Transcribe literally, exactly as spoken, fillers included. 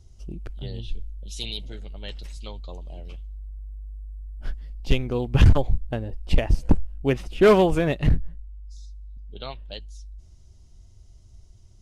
Sleep. Yeah, sure. I've seen the improvement I made to the snow golem area. Jingle bell and a chest with shovels in it. We don't have beds.